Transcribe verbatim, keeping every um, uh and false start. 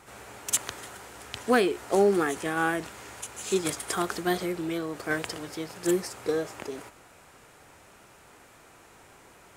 Wait, oh my god. She just talked about her middle person, which is disgusting.